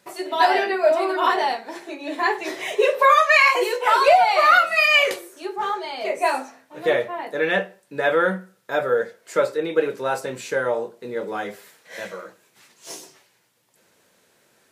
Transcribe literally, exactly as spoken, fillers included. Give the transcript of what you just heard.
To the bottom. No, no, no, we're doing the bottom. You have to. You promise! You promise! You promise! You promise! Okay, go. Oh okay, internet, never, ever trust anybody with the last name Cheryl in your life, ever.